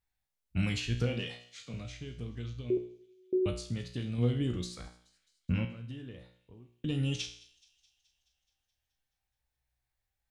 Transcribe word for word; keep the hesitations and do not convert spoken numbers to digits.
Мы считали, что нашли долгожданный от смертельного вируса, но на деле получили нечто